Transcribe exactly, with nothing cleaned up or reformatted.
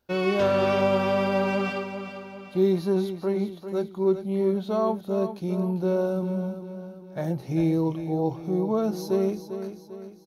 Jesus preached the good news of the kingdom and healed all who were sick.